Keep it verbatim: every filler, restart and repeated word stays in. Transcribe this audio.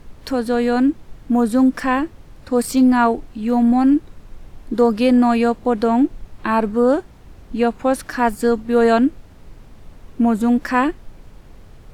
थजयन मजुंखा थसिङाव Yemen दगेनयपदं आरबो यफसखाजोबयन मजुंखा